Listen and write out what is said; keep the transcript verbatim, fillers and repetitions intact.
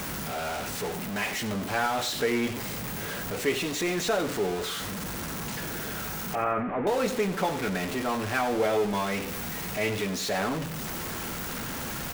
uh, for maximum power, speed, efficiency and so forth. Um, I've always been complimented on how well my engines sound.